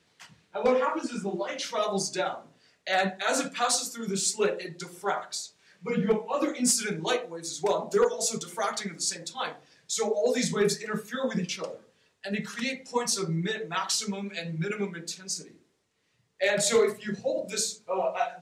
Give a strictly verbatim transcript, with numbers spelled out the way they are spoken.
And what happens is the light travels down, and as it passes through the slit, it diffracts. But you have other incident light waves as well. They're also diffracting at the same time. So all these waves interfere with each other, and they create points of maximum and minimum intensity. And so if you hold this uh,